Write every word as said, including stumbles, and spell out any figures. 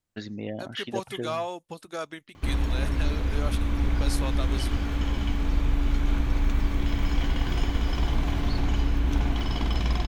duas e meia. É porque Portugal, Portugal é bem pequeno, né? Eu, eu acho que o pessoal tava assim.